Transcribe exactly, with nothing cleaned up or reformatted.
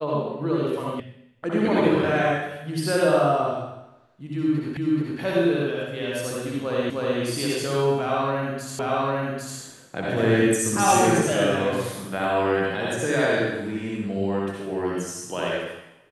Oh, really fun game. I do want to go back. You said uh, you do, do competitive F P S, like you play, play C S G O, Valorant, Valorant. I played some C S G O, Valorant. I'd say I lean more towards like